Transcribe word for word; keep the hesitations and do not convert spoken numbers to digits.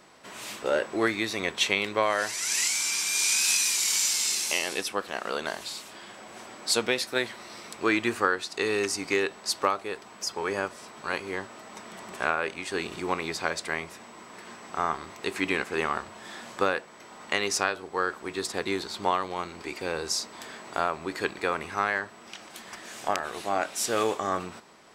But we're using a chain bar, and it's working out really nice. So basically, what you do first is you get sprocket. That's what we have right here. Uh, usually you want to use high strength um, if you're doing it for the arm, but any size will work. We just had to use a smaller one because um, we couldn't go any higher on our robot. So um,